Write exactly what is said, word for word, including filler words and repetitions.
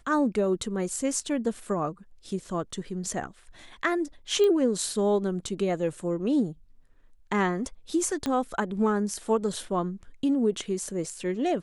"I'll go to my sister the frog," he thought to himself, "and she will sew them together for me." And he set off at once for the swamp in which his sister lived.